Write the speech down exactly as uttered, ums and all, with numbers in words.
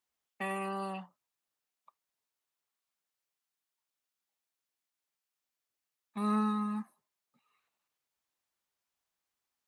へえ。うーん。